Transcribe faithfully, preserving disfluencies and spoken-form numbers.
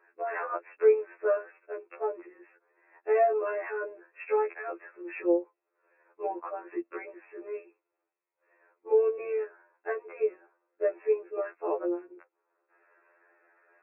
My heart springs first and plunges, ere my hand strike out from shore. More close it brings to me, more near and dear than seems my fatherland.